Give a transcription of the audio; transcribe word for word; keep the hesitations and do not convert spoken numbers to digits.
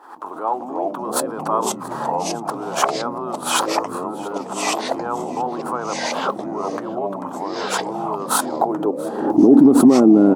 Portugal muito acidentado entre as quedas de Miguel Oliveira, o piloto do circuito. Na última semana,